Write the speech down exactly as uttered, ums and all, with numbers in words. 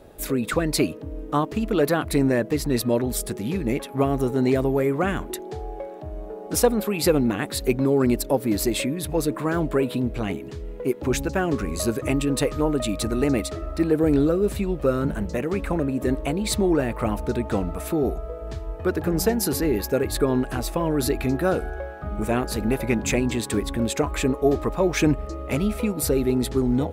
three twenty. Are people adapting their business models to the unit rather than the other way round? The seven thirty-seven MAX, ignoring its obvious issues, was a groundbreaking plane. It pushed the boundaries of engine technology to the limit, delivering lower fuel burn and better economy than any small aircraft that had gone before. But the consensus is that it's gone as far as it can go. Without significant changes to its construction or propulsion, any fuel savings will not